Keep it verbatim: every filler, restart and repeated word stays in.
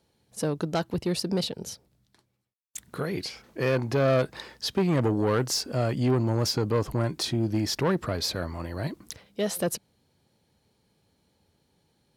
So good luck with your submissions. Great. And uh, speaking of awards, uh, you and Melissa both went to the Story Prize ceremony, right? Yes, that's